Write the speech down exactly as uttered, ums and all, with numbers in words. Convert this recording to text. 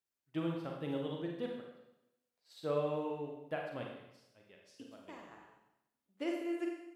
doing something a little bit different. So that's my case, I guess. If yeah. I this is a